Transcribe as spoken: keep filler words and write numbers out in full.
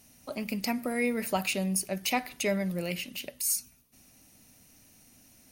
and contemporary reflections of Czech-German relationships.